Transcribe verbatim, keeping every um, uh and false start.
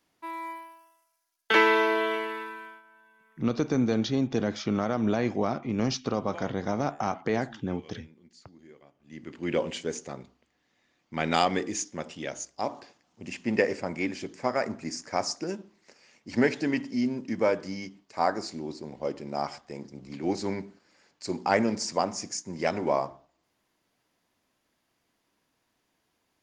No té tendència a interaccionar amb l'aigua i no es troba carregada a pH neutre. Liebe Brüder und Schwestern, mein Name ist Matthias App und ich bin der evangelische Pfarrer in Blieskastel. Ich möchte mit Ihnen über die Tageslosung heute nachdenken, die Losung zum einundzwanzigsten Januar.